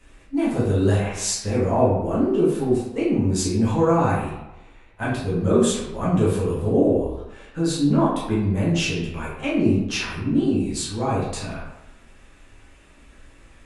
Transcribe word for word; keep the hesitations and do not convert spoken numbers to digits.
Nevertheless, there are wonderful things in Horai, and the most wonderful of all has not been mentioned by any Chinese writer.